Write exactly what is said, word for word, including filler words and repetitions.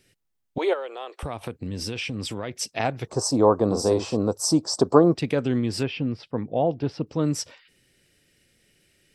We are a nonprofit musicians' rights advocacy organization that seeks to bring together musicians from all disciplines